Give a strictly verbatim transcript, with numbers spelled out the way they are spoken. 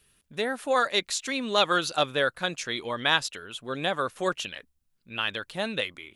Therefore, extreme lovers of their country or masters were never fortunate. Neither can they be.